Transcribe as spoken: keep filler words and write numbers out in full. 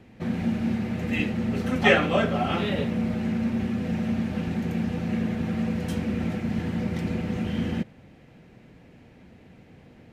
Sì, ascoltiamo, e va. Eh.